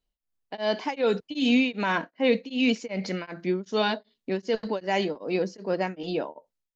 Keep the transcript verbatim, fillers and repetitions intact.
呃，它有地域吗？它有地域限制吗？比如说有些国家有，有些国家没有。